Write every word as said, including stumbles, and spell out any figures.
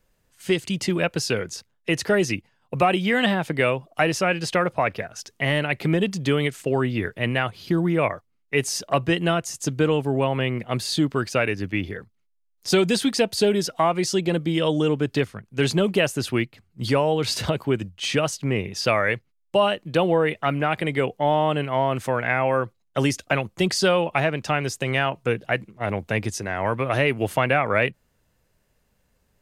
fifty-two episodes. It's crazy. About a year and a half ago, I decided to start a podcast, and I committed to doing it for a year, and now here we are. It's a bit nuts. It's a bit overwhelming. I'm super excited to be here. So this week's episode is obviously going to be a little bit different. There's no guest this week. Y'all are stuck with just me. Sorry. But don't worry, I'm not going to go on and on for an hour. At least I don't think so. I haven't timed this thing out, but I, I don't think it's an hour. But hey, we'll find out, right?